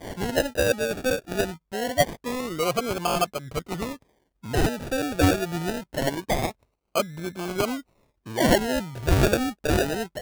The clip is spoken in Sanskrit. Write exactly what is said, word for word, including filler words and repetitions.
लोहनिर्माणपद्धतिः नान्सन्दायभिः चलन्त अद्वितीयं वायुध्वजनं चलन्त